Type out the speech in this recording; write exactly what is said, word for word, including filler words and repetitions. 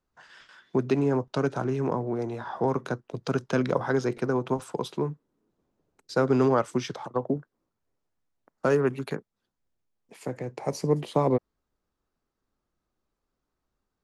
والدنيا مطرت عليهم، أو يعني حوار كانت مطرت تلج أو حاجة زي كده وتوفوا أصلا بسبب إنهم معرفوش يتحركوا. أيوة دي كانت، فكانت حادثة برضه صعبة.